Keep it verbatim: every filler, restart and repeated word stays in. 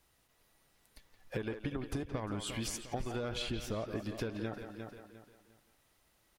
Elle est pilotée par le Suisse Andrea Chiesa et l'Italien